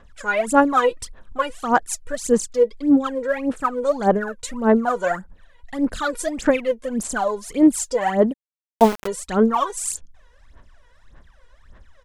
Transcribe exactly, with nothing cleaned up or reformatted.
Try as I might, my thoughts persisted in wandering from the letter to my mother, and concentrated themselves instead on Miss Dunross.